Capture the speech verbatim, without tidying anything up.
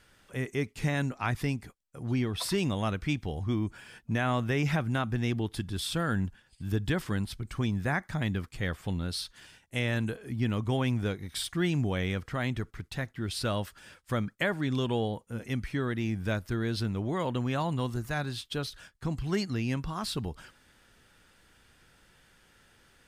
It, it can, I think, we are seeing a lot of people who now they have not been able to discern the difference between that kind of carefulness and, you know, going the extreme way of trying to protect yourself from every little uh, impurity that there is in the world. And we all know that that is just completely impossible.